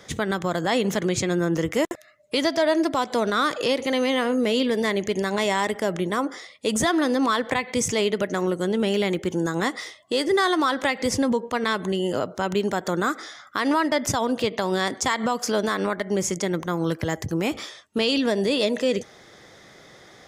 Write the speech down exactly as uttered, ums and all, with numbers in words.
பண்ண போகிறதா இன்ஃபர்மேஷன் வந்து வந்திருக்கு. இதை தொடர்ந்து பார்த்தோன்னா ஏற்கனவே நம்ம மெயில் வந்து அனுப்பியிருந்தாங்க. யாருக்கு அப்படின்னா எக்ஸாமில் வந்து மால் ப்ராக்டிஸில் ஈடுபட்டவங்களுக்கு வந்து மெயில் அனுப்பியிருந்தாங்க. எதனால மால் ப்ராக்டிஸ்னு புக் பண்ண அப்படி அப்படின்னு பார்த்தோன்னா அன்வான்ட் சவுண்ட் கேட்டவங்க, சேட் பாக்ஸில் வந்து அன்வான்ட் மெசேஜ் அனுப்பினவங்களுக்கு எல்லாத்துக்குமே மெயில் வந்து என்கொயரி